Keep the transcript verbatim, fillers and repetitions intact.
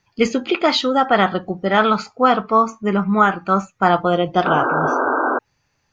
Le suplica ayuda para recuperar los cuerpos de los muertos para poder enterrarlos.